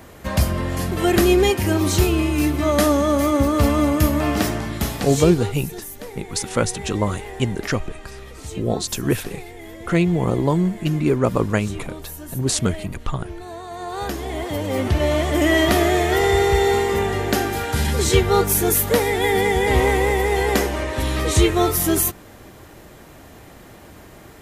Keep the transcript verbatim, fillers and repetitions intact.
Although the heat, it was the first of July in the tropics, was terrific, Crane wore a long India rubber raincoat and was smoking a pipe.